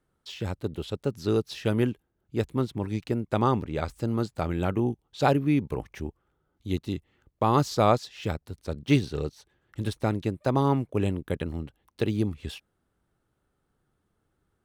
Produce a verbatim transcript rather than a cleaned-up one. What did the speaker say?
شے ہتھ تہٕ دُسَتتھ ذٲژ شٲمِل، یَتھ منٛز مُلکہٕ کٮ۪ن تمام ریاستن منٛز تامل ناڈو ساروِی برٛونٛہہ چھُ، ییٚتہِ پانژھ ساس شے ہتھ تہٕ ژتٔجی ذٲژ ہِنٛدُستان کٮ۪ن تمام کُلٮ۪ن کَٹٮ۪ن ہُنٛد ترٛیٚیِم حِصہٕ۔